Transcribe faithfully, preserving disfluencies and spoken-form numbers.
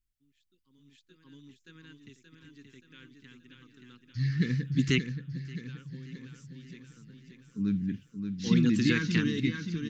Ama muhtemelen, muhtemelen test bitince tekrar bir kendini hatırlat. bir tek tekrar oynamak isteyecek sanırım. Olabilir. Olabilir. Oynatacak kendini.